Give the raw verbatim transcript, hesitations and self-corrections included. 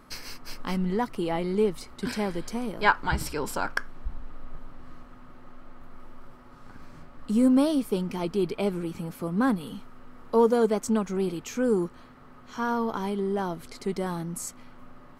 I'm lucky I lived to tell the tale. Yeah, my skills suck. You may think I did everything for money, although that's not really true. How I loved to dance.